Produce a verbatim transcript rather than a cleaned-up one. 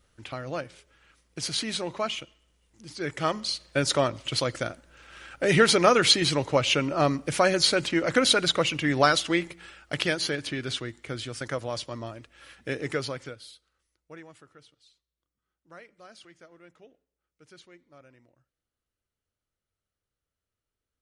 entire life. It's a seasonal question. It comes and it's gone, just like that. Here's another seasonal question. Um, if I had said to you, I could have said this question to you last week. I can't say it to you this week because you'll think I've lost my mind. It, it goes like this. What do you want for Christmas? Right? Last week that would have been cool. But this week, not anymore.